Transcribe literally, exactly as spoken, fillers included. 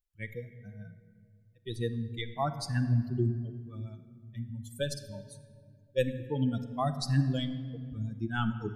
gesprekken. Uh, heb je zin om een keer artist handling te doen op uh, een van onze festivals? Ben ik begonnen met artist handling op uh, Dynamo